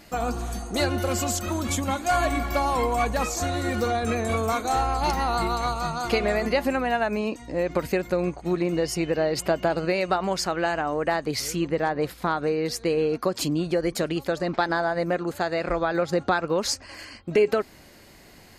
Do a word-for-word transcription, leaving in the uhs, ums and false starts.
Mientras escuche una gaita o haya sidra en el lagar. Que me vendría fenomenal a mí, eh, por cierto, un cooling de sidra esta tarde. Vamos a hablar ahora de sidra, de faves, de cochinillo, de chorizos, de empanada, de merluza, de robalos, de pargos, de tor...